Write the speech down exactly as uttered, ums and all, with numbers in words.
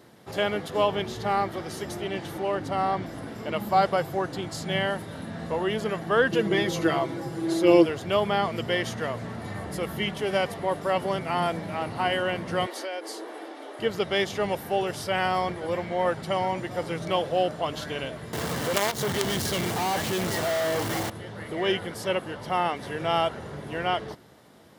ten and twelve inch toms with a sixteen inch floor tom and a five by fourteen snare. But we're using a virgin bass drum, so there's no mount in the bass drum. It's a feature that's more prevalent on, on higher end drum sets. Gives the bass drum a fuller sound, a little more tone because there's no hole punched in it. It also gives you some options of the way you can set up your toms. You're not, you're not